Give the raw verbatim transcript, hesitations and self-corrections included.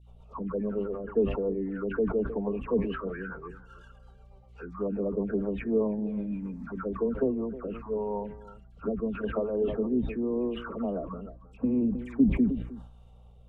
compañeros de la fecha de bibliotecas como los propios coordinadores. Durante la concentración del Consejo pasó la concejala de servicios con Alama.